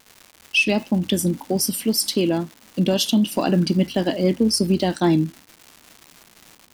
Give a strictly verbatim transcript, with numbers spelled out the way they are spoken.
Schwerpunkte sind große Flusstäler, in Deutschland vor allem die mittlere Elbe sowie der Rhein.